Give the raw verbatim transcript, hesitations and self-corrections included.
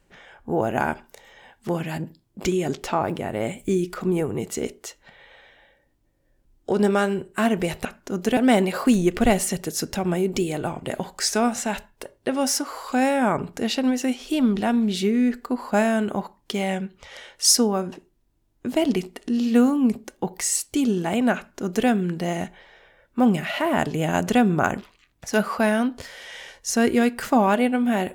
våra, våra deltagare i communityt. Och när man arbetat och drar med energi på det sättet så tar man ju del av det också. Så att det var så skönt. Jag kände mig så himla mjuk och skön och eh, sov väldigt lugnt och stilla i natt och drömde många härliga drömmar. Så skönt. Så jag är kvar i de här